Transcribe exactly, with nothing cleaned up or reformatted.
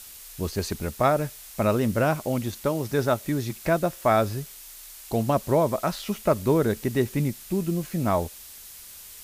Você se prepara para lembrar onde estão os desafios de cada fase, com uma prova assustadora que define tudo no final.